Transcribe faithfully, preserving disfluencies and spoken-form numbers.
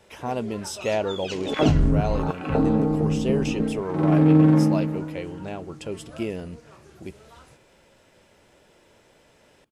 kind of been scattered, although he's trying to rally them. And then the Corsair ships are arriving, and it's like, okay, well, now we're toast again.